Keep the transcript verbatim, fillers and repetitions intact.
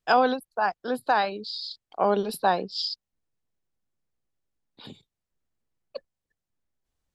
اه لسه لسه عايش، اه لسه عايش.